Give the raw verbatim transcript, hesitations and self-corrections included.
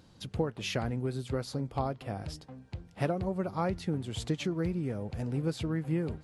Support the Shining Wizards Wrestling Podcast. Head on over to iTunes or Stitcher Radio and leave us a review.